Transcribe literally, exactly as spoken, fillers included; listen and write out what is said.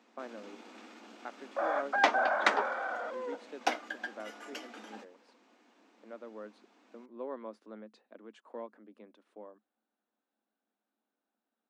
Finally, after two hours of walking, we reached a depth of about three hundred meters. In other words, the lowermost limit at which coral can begin to form.